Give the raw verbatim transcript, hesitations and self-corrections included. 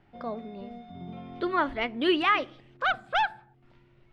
Koning. Doe maar, Fred. Nu jij.